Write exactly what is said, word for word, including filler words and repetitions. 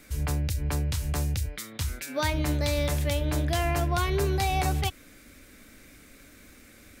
One little finger, one little finger.